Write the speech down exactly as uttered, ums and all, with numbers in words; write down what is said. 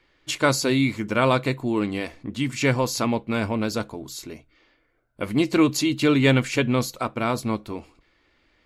Čka se jich drala ke kůlně, div, že ho samotného nezakousli. Vnitru cítil jen všednost a prázdnotu.